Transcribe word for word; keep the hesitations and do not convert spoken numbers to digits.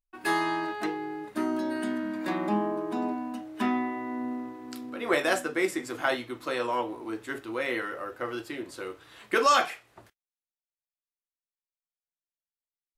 But anyway, that's the basics of how you could play along with Drift Away or, or cover the tune. So good luck!